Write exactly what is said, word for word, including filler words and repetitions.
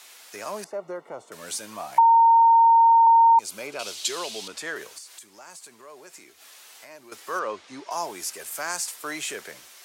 They always have their customers in mind. Is made out of durable materials to last and grow with you. And with Burrow, you always get fast, free shipping.